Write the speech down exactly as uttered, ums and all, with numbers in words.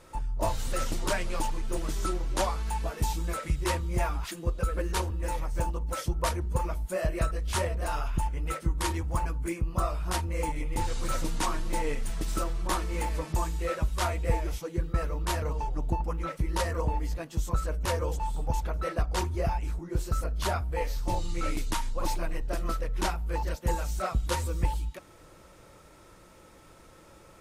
Sureños, muy todo en Surwa. Parece una epidemia, un chingo de pelones rapeando por su barrio por la feria de Cheddar. And if you really wanna be my honey, you need to bring some money, some money. From Monday to Friday, yo soy el mero mero, no ocupo ni un filero. Mis ganchos son certeros, como Oscar de la Hoya y Julio César Chávez. Homie, pues la neta no te claves, ya te la sabes, soy mexicano.